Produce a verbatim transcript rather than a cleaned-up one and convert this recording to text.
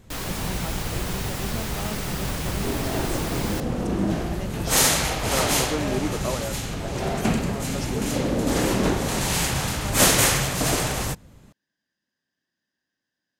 बताओ यार।